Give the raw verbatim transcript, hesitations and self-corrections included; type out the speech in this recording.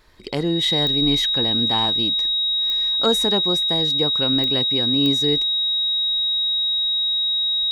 Erős Ervin és Clem Dávid. A szereposztás gyakran meglepi a nézőt,